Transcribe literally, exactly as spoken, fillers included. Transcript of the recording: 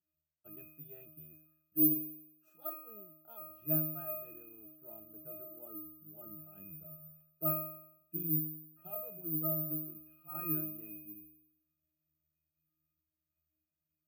against the Yankees. The slightly oh, jet lag, maybe a little strong because it was one time zone, but the probably relatively tired Yankees